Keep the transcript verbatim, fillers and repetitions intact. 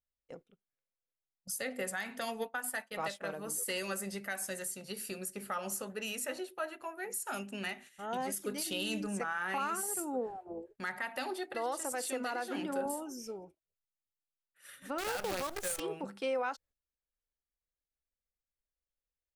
exemplo. Com certeza. Ah, então eu vou passar aqui Eu até acho para você maravilhoso. umas indicações assim de filmes que falam sobre isso e a gente pode ir conversando, né? E Ai, que discutindo delícia! mais. Claro! Marcar até um dia pra gente Nossa, vai assistir ser um deles juntas. maravilhoso! Tá bom, Vamos, vamos sim, então. porque eu acho